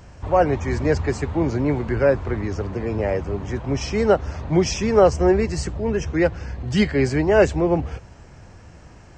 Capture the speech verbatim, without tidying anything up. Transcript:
Буквально через несколько секунд за ним выбегает провизор, догоняет его. Говорит: мужчина, мужчина, остановите секундочку, я дико извиняюсь, мы вам...